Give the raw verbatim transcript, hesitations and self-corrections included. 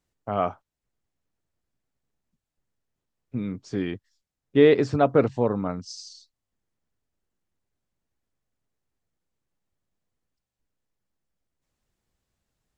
Ah, mm, sí. ¿Qué es una performance?